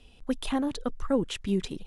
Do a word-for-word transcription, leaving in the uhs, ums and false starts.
We cannot approach beauty